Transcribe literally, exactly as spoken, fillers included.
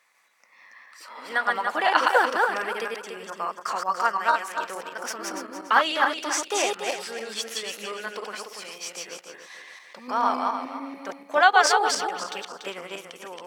なんかこれアラと比べてっていうのがかわかんないんですけど、なんかその間として普通に出演、いろんなところ出演してるとか、コラボ商品とか結構出るんですけど、